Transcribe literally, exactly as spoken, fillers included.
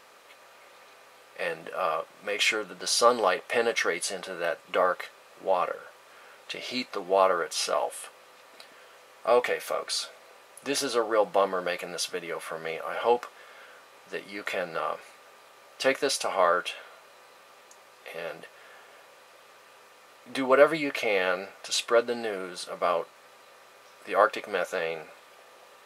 and uh, make sure that the sunlight penetrates into that dark water to heat the water itself. Okay, folks, this is a real bummer making this video for me. I hope that you can uh, take this to heart and do whatever you can to spread the news about the Arctic methane